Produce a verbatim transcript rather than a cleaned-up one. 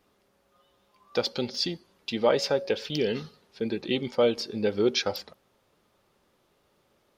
Das Prinzip "die Weisheit der Vielen" findet ebenfalls in der Wirtschaft.